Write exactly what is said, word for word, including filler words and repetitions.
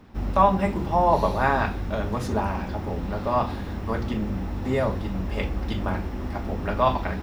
ต้องให้คุณพ่อแบบว่าเอองดสุราครับผมแล้วก็งดกินเปรี้ยวกินเผ็ดกินมันครับผมแล้วก็ออกกำลัง